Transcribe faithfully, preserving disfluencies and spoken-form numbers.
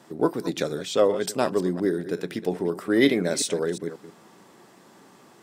work with each other. So it's not really weird that the people who are creating that story would